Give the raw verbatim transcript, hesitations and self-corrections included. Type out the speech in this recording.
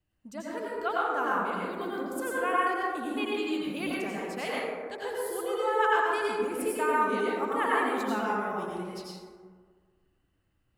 जखन कम दाम में कोनो दोसर ब्रांडक एहने टीवी भेट जाइत छै तखन सोनी द्वारा अतेक बेसी दाम देब हमरा नहि बुझबामे अबैत अछि।